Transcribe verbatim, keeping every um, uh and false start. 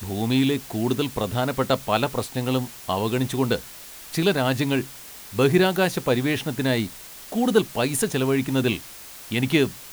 ഭൂമിയിലെ കൂടുതൽ പ്രധാനപ്പെട്ട പല പ്രശ്നങ്ങളും അവഗണിച്ചുകൊണ്ട് ചില രാജ്യങ്ങൾ ബഹിരാകാശ പര്യവേഷണത്തിനായി കൂടുതൽ പൈസ ചെലവഴിക്കുന്നതിൽ എനിക്ക്